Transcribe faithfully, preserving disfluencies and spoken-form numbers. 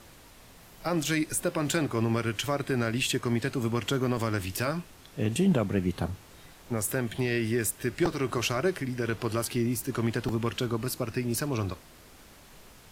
Andrzej Stepanczenko, numer czwarty na liście Komitetu Wyborczego Nowa Lewica. Dzień dobry, witam. Następnie jest Piotr Koszarek, lider podlaskiej listy Komitetu Wyborczego Bezpartyjni Samorządowi.